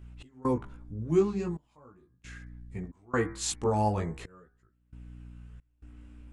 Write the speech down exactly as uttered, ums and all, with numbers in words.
he wrote William Hardage in great sprawling character.